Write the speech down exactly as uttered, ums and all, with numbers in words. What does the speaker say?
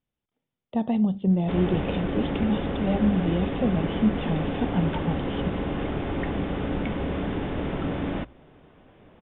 Dabei muss in der Regel kenntlich gemacht werden, wer für welchen Teil verantwortlich ist.